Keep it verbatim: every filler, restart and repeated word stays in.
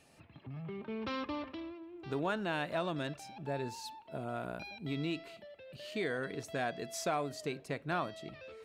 The one uh, element that is uh, unique here is that it's solid-state technology.